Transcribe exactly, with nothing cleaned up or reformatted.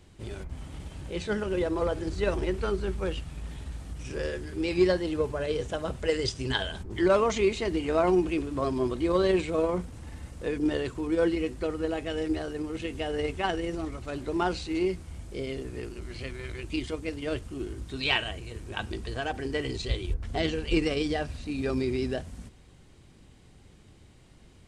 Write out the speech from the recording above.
Eso es lo que llamó la atención. Y entonces, pues, mi vida derivó para ahí, estaba predestinada. Luego sí, se derivaron, por motivo de eso, eh, me descubrió el director de la Academia de Música de Cádiz, don Rafael Tomasi, eh, se quiso que yo estudiara y empezara a aprender en serio. Eso, y de ahí ya siguió mi vida.